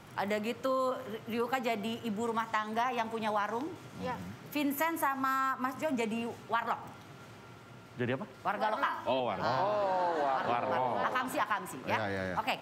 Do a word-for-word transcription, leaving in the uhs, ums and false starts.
Ada gitu, Ryuka jadi ibu rumah tangga yang punya warung. Ya. Vincent sama Mas John jadi warlock. Jadi apa? Warga lokal. Oh, warlock. Oh, warlock. Akamsi, akamsi ya. Ya, ya, ya. Oke.